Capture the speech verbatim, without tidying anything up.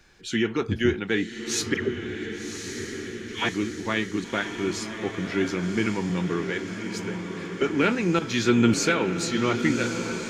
So you've got to do it in a very why it goes, why it goes back to this Occam's razor minimum number of entities thing. But learning nudges in themselves, you know, I think that